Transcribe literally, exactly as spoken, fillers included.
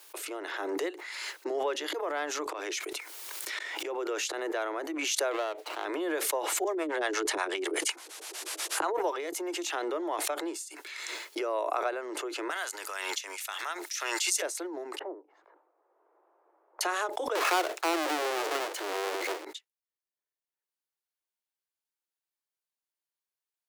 اطرافیان همدل مواجهه با رنج رو کاهش بدیم یا با داشتن درآمد بیشتر و تأمین رفاه فرم این رنج رو تغییر بدیم. اما واقعیت اینه که چندان موفق نیستیم، یا اقلا اونطور که من از نگاه نیچه میفهمم چون این چیزی اصلا ممکن نیست. تحقق هر امری رنج